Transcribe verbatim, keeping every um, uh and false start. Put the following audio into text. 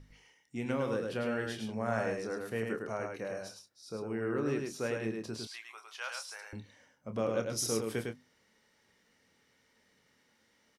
You know that Generation Y is our favorite podcast, so we were really excited to speak with Justin about episode fifty.